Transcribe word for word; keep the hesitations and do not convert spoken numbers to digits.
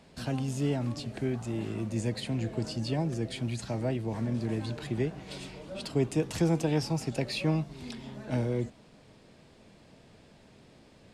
Réaliser un petit peu des, des actions du quotidien, des actions du travail, voire même de la vie privée. Je trouvais t- très intéressant cette action euh,